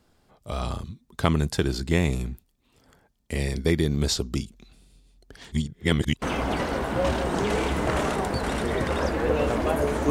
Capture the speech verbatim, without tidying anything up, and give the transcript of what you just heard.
um, coming into this game, and they didn't miss a beat.